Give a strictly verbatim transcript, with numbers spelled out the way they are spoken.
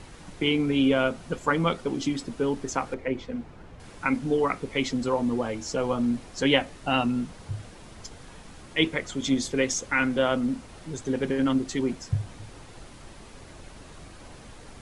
being the uh, the framework that was used to build this application, and more applications are on the way. So um, so yeah, um, Apex was used for this and um, was delivered in under two weeks.